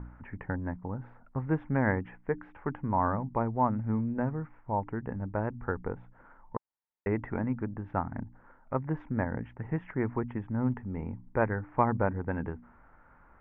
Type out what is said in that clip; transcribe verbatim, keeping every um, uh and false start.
returned Nicholas, "of this marriage fixed for to-morrow by one who never faltered in a bad purpose or delayed to any good design, of this marriage, the history of which is known to me better, far better than it is